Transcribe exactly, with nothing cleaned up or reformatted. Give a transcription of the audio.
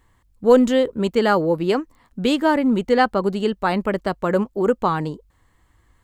ஒன்று மிதிலா ஓவியம், பீகாரின் மிதிலா பகுதியில் பயன்படுத்தப்படும் ஒரு பாணி.